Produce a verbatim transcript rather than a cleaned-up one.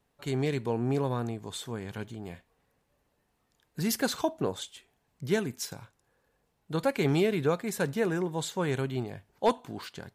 akej miery bol milovaný vo svojej rodine. Získa schopnosť deliť sa do takej miery, do akej sa delil vo svojej rodine. Odpúšťať.